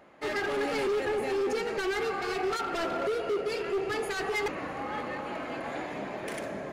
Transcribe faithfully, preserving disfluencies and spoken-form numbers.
તમારી બેગમાં બધી ડિટેલ કૂપન સાથે